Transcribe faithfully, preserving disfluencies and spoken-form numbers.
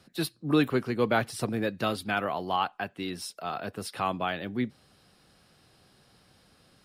just really quickly go back to something that does matter a lot at these uh, at this combine, and we